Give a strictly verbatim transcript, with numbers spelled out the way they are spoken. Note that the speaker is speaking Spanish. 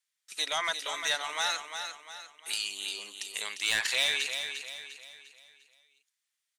kilómetros, un día normal y un, y un día heavy.